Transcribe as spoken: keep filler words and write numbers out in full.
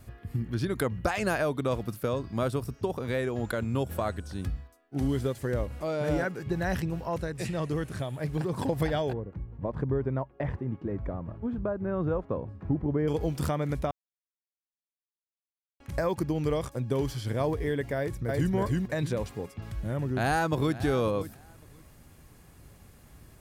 We zien elkaar bijna elke dag op het veld, maar zochten toch een reden om elkaar nog vaker te zien. Hoe is dat voor jou? Oh, uh, nee, jij hebt de neiging om altijd snel door te gaan, maar ik wil het ook gewoon van jou horen. Wat gebeurt er nou echt in die kleedkamer? Hoe is het bij het Nederlands elftal? Hoe proberen we om te gaan met mentaal... Elke donderdag een dosis rauwe eerlijkheid met humor, met humor en zelfspot. Helemaal goed. Helemaal goed, joh.